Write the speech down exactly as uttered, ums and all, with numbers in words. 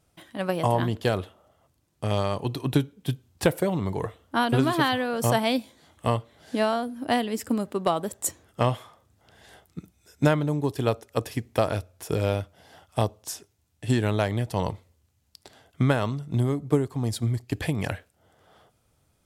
Eller vad heter ja, han? Ja, Mikael. Uh, och och du, du träffade honom igår? Ja, de var här och sa ja. hej. Ja. Jag och Elvis kom upp på badet. Ja. Nej, men de går till att, att hitta ett... Uh, att hyra en lägenhet till honom. Men nu börjar det komma in så mycket pengar.